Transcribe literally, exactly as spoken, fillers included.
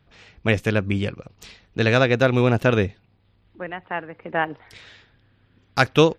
María Estela Villalba. Delegada, ¿qué tal? Muy buenas tardes. Buenas tardes, ¿qué tal? Acto